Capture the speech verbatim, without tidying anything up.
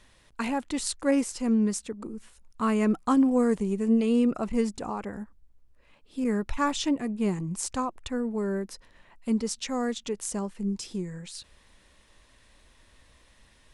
I have disgraced him, Mister Booth. I am unworthy the name of his daughter." Here passion again stopped her words and discharged itself in tears.